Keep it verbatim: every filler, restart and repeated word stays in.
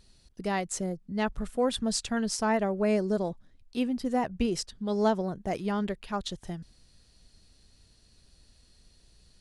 The guide said, "Now perforce must turn aside our way a little, even to that beast, malevolent, that yonder coucheth him."